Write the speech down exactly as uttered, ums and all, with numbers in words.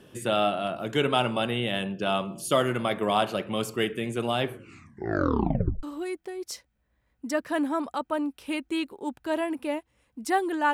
It's uh, a good amount of money and um, started in my garage like most great things in life. होइत अछि जखन हम अपन खेतीक उपकरणकेँ जंग